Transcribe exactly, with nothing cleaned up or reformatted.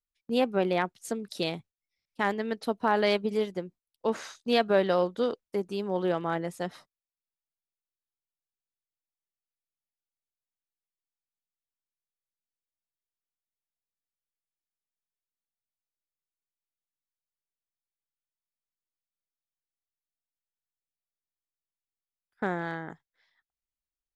Niye böyle yaptım ki? Kendimi toparlayabilirdim. Of, niye böyle oldu dediğim oluyor maalesef. Ha.